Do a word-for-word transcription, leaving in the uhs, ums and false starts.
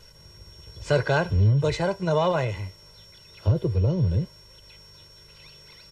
सरकार, बशरत नवाब आए हैं। हाँ तो बुलाओ उन्हें।